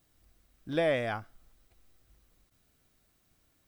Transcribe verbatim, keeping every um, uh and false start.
Lea